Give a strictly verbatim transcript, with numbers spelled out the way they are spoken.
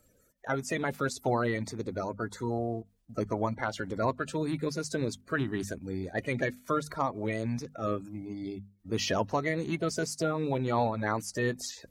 I would say my first foray into the developer tool, like the one password developer tool ecosystem, was pretty recently. I think I first caught wind of the the Shell plugin ecosystem when y'all announced it